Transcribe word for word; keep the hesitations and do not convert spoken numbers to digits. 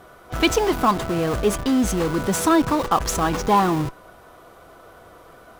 Fitting the front wheel is easier with the cycle upside down.